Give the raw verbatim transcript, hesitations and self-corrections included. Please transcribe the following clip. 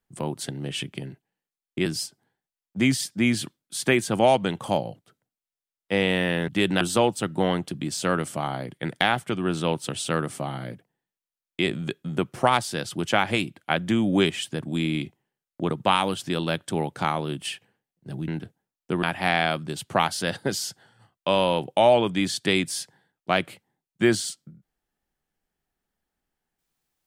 votes in Michigan is these these states have all been called, and the results are going to be certified. And after the results are certified, it, the process, which I hate, I do wish that we would abolish the Electoral College, that we would not have this process of all of these states like this.